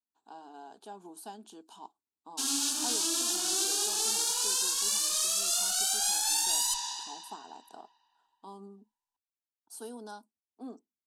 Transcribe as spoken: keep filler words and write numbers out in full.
呃叫乳酸直跑，嗯，它有不同的节奏、不同的速度、不同的心率，它是不同的跑法来的，嗯，所以呢，嗯，